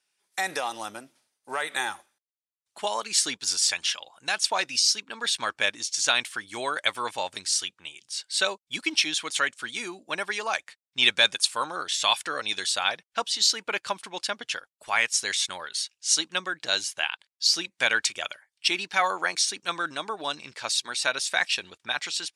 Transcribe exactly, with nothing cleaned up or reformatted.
and Don Lemon right now. Quality sleep is essential, and that's why the Sleep Number Smart Bed is designed for your ever-evolving sleep needs. So you can choose what's right for you whenever you like. Need a bed that's firmer or softer on either side? Helps you sleep at a comfortable temperature. Quiets their snores. Sleep Number does that. Sleep better together. J D Power ranks Sleep Number number one in customer satisfaction with mattresses